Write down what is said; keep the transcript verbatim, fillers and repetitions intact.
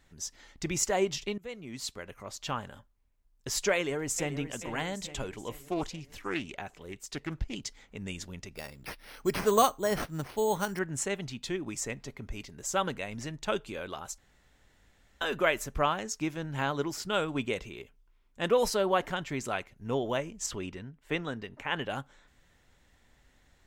to be staged in venues spread across China. Australia is sending a grand total of forty-three athletes to compete in these Winter Games, which is a lot less than the four hundred seventy-two we sent to compete in the Summer Games in Tokyo last. No great surprise, given how little snow we get here, and also why countries like Norway, Sweden, Finland and Canada